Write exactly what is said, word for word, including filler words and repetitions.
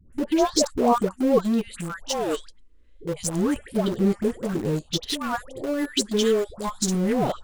The past water pool used for a child is likely an equivalent age described where is the general cost thereof.